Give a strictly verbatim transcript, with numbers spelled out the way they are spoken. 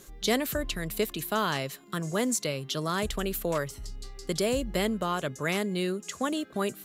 Jennifer turned fifty-five on Wednesday, July twenty-fourth, the day Ben bought a brand new twenty point